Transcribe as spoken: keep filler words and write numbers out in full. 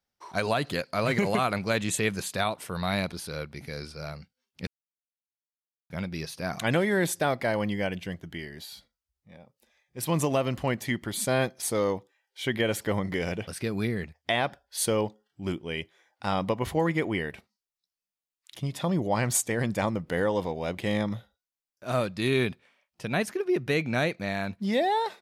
I like it. I like it a lot. I'm glad you saved the stout for my episode because um, it's going to be a stout. I know you're a stout guy when you got to drink the beers. Yeah. This one's eleven point two percent, so should get us going good. Let's get weird. Absolutely. Uh, but before we get weird, can you tell me why I'm staring down the barrel of a webcam? Oh, dude. Tonight's going to be a big night, man. Yeah?